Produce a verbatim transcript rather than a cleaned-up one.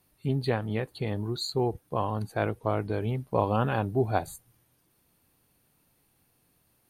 این جمعیت که امروز صبح با آن سر و کار داریم واقعا انبوه است.